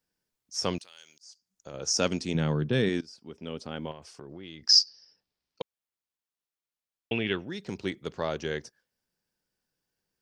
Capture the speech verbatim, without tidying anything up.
sometimes uh, seventeen hour days with no time off for weeks, only to recomplete the project